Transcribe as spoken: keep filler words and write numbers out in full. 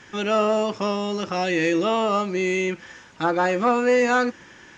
Rochol Chayei Lomim Hagayvo V'Yag